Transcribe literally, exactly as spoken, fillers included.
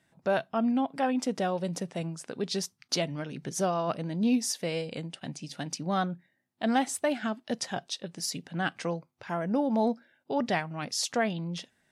but I'm not going to delve into things that were just generally bizarre in the news sphere in twenty twenty-one, unless they have a touch of the supernatural, paranormal, or downright strange,